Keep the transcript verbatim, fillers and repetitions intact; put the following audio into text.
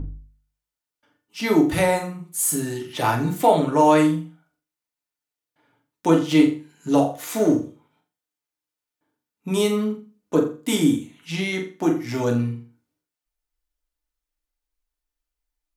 照片自然放內，不亦樂乎。人不知而不慍。